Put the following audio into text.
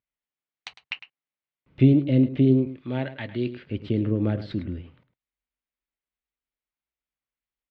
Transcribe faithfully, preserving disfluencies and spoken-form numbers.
Piny en piny mar adek e chenro mar sulwe.